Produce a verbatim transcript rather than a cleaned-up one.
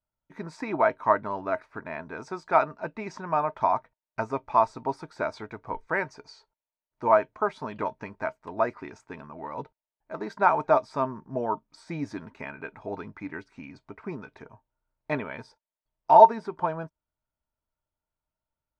You can see why Cardinal-elect Fernandez has gotten a decent amount of talk as a possible successor to Pope Francis, though I personally don't think that's the likeliest thing in the world, at least not without some more seasoned candidate holding Peter's keys between the two. Anyways, all these appointments